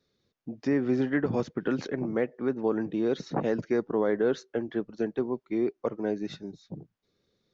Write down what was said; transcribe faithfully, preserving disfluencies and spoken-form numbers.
They visited hospitals and met with volunteers, health care providers, and representatives of gay organizations.